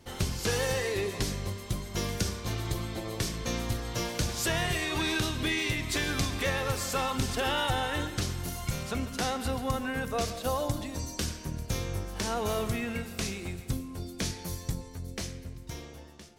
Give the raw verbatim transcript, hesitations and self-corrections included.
Say, say we'll be together sometime. Sometimes I wonder if I've told you how I really feel.